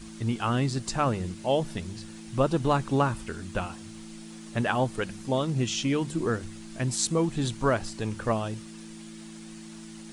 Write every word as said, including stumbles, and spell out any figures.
In the eyes Italian all things but a black laughter died. And Alfred flung his shield to earth, and smote his breast, and cried,